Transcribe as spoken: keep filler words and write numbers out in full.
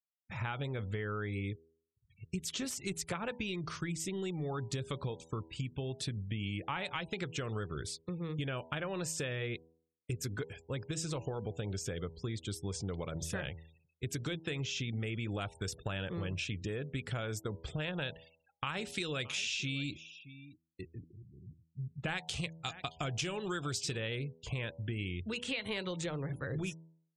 having a very, it's just, it's got to be increasingly more difficult for people to be, I, I think of Joan Rivers. Mm-hmm. You know, I don't want to say it's a good, like, this is a horrible thing to say, but please just listen to what I'm sure. saying. It's a good thing she maybe left this planet mm. when she did, because the planet, I feel like I she, feel like she that can't, a, a Joan Rivers today can't be. We can't handle Joan Rivers. We